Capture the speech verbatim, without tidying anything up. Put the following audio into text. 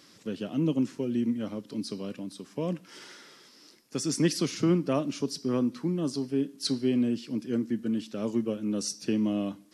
welche anderen Vorlieben ihr habt und so weiter und so fort. Das ist nicht so schön, Datenschutzbehörden tun da so we- zu wenig und irgendwie bin ich darüber in das Thema